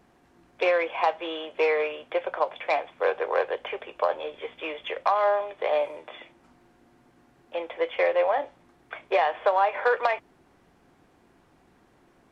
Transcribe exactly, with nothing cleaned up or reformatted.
very heavy, very difficult to transfer. There were the two people, and you just used your arms, and into the chair they went. Yeah, so I hurt my